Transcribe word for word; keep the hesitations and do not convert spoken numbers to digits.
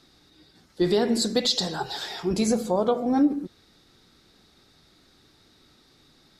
Wir werden zu Bittstellern, und diese Forderungen